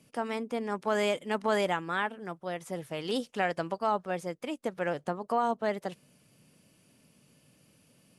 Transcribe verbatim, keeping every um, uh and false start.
básicamente no poder, no poder amar, no poder ser feliz. Claro, tampoco vas a poder ser triste, pero tampoco vas a poder estar